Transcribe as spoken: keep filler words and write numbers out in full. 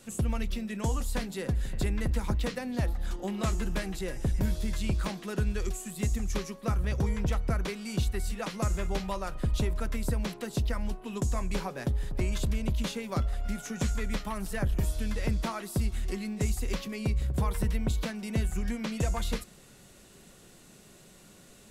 Müslüman ikindi ne olur sence? Cenneti hak edenler onlardır bence. Mülteci kamplarında öksüz yetim çocuklar ve oyuncaklar belli işte, silahlar ve bombalar. Şefkate ise muhtaç iken mutluluktan bir haber. Değişmeyen iki şey var, bir çocuk ve bir panzer. Üstünde entarisi, elinde ise ekmeği. Farz edilmiş kendine zulüm ile baş et.